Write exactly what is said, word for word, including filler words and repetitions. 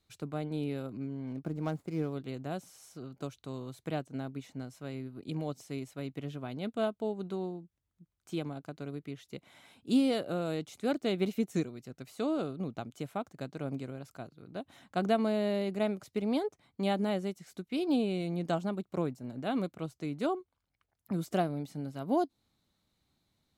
чтобы они продемонстрировали, да, то, что спрятано обычно, свои эмоции, свои переживания по поводу темы, о которой вы пишете. И э, четвертое, верифицировать это все, ну, там, те факты, которые вам герои рассказывают, да. Когда мы играем в эксперимент, ни одна из этих ступеней не должна быть пройдена, да. Мы просто идем и устраиваемся на завод,